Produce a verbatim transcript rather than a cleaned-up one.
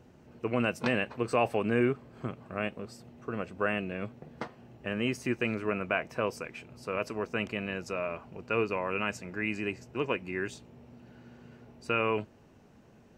the one that's in it. Looks awful new, right? Looks pretty much brand new. And these two things were in the back tail section. So that's what we're thinking is uh, what those are. They're nice and greasy. They look like gears. So